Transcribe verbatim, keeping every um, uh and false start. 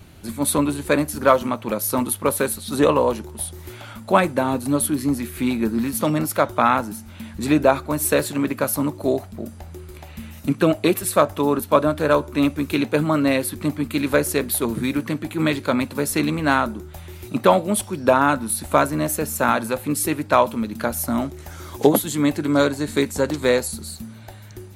em função dos diferentes graus de maturação dos processos fisiológicos. Com a idade, os nossos rins e fígado eles estão menos capazes de lidar com excesso de medicação no corpo. Então, esses fatores podem alterar o tempo em que ele permanece, o tempo em que ele vai ser absorvido, o tempo em que o medicamento vai ser eliminado. Então, alguns cuidados se fazem necessários a fim de se evitar a automedicação ou o surgimento de maiores efeitos adversos.